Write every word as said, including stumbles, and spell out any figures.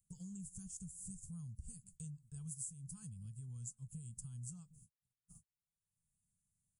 but only fetched a fifth round pick, and that was the same timing. Like, it was, okay, time's up.